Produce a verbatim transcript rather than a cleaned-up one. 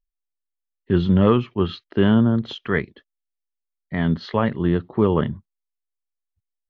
His nose was thin and straight, and slightly aquiline.